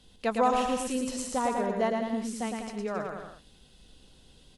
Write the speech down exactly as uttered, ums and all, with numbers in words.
Gavroche was seen to stagger, then he sank to the earth.